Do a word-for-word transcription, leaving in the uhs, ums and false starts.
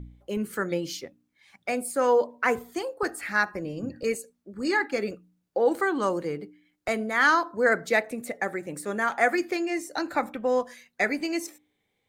information. And so I think what's happening is we are getting overloaded, and now we're objecting to everything. So now everything is uncomfortable. Everything is